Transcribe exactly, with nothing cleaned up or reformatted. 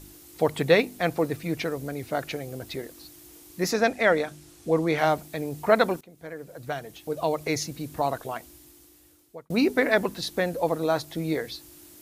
for today and for the future of manufacturing materials. This is an area where we have an incredible competitive advantage with our A C P product line. What we've been able to spend over the last two years